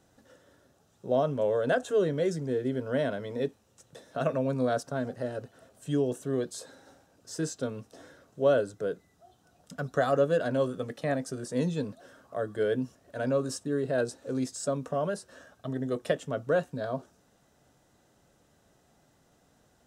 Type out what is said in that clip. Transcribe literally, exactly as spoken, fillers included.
lawnmower, and that's really amazing that it even ran. I mean, it, I don't know when the last time it had fuel through its system was, but I'm proud of it. I know that the mechanics of this engine are good, and I know this theory has at least some promise. I'm going to go catch my breath now.